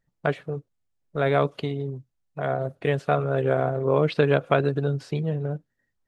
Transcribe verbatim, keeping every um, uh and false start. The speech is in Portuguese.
Acho legal que a criançada já gosta, já faz as dancinhas, né?